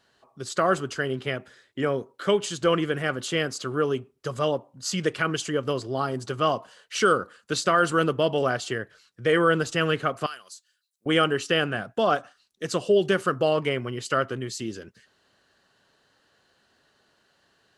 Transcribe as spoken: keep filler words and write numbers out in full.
the stars with training camp, you know, coaches don't even have a chance to really develop, see the chemistry of those lines develop. Sure, the Stars were in the bubble last year. They were in the Stanley Cup Finals. We understand that, but it's a whole different ball game when you start the new season.